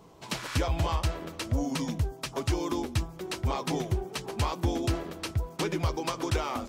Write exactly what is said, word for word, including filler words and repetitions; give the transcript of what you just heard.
Yama, Wuru, Ojoro, Mago, Mago. Where the Mago Mago dance?